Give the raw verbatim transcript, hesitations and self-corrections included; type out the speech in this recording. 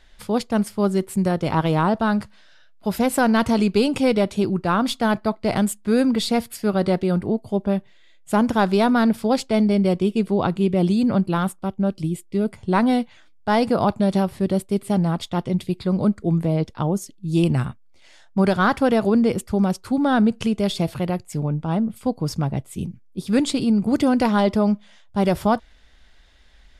Vorstandsvorsitzender der Arealbank, Professor Nathalie Behnke der T U Darmstadt, Doktor Ernst Böhm, Geschäftsführer der B und O-Gruppe, Sandra Wehrmann, Vorständin der DGWO A G Berlin und last but not least Dirk Lange, Beigeordneter für das Dezernat Stadtentwicklung und Umwelt aus Jena. Moderator der Runde ist Thomas Thumer, Mitglied der Chefredaktion beim Fokus Magazin. Ich wünsche Ihnen gute Unterhaltung bei der Fort